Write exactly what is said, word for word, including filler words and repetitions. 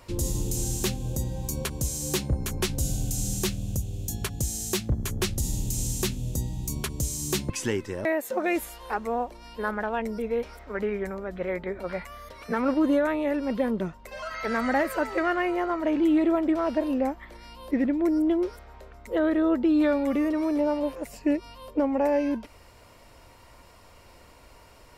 So guys, അപ്പോൾ നമ്മുടെ വണ്ടിയിൽ ഇവിടെ ഇരിക്കണു ഭദ്രമായിട്ട്. ഓക്കെ, നമ്മൾ പുതിയ വാങ്ങിയ ഹെൽമെറ്റ് ആണ് കേട്ടോ. നമ്മുടെ സത്യം പറഞ്ഞു കഴിഞ്ഞാൽ നമ്മുടെ കയ്യിൽ ഈ ഒരു വണ്ടി മാത്രമല്ല, ഇതിന് മുന്നും ഒരു ഡിയോ കൂടി ഇതിന് മുന്നേ നമ്മൾ ഫസ്റ്റ് നമ്മുടെ